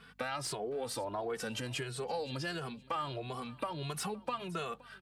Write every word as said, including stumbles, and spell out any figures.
大家手握手，然后围成圈圈说：“哦，我们现在就很棒，我们很棒，我们超棒的。”